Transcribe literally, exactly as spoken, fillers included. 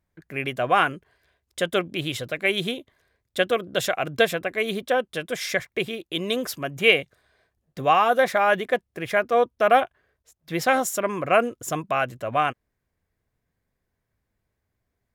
क्रीडितवान्, चतुर्भिः शतकैः, चतुर्दश अर्धशतकैः च चतुष्षष्टिः इन्निङ्ग्स् मध्ये द्वादशाधिकत्रिशतोत्तरद्विसहस्रं रन् सम्पादितवान्।